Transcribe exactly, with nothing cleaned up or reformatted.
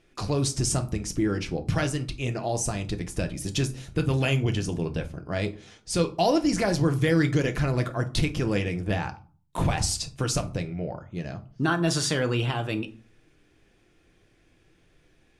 close to something spiritual, present in all scientific studies. It's just that the language is a little different, right? So all of these guys were very good at kind of like articulating that quest for something more, you know? Not necessarily having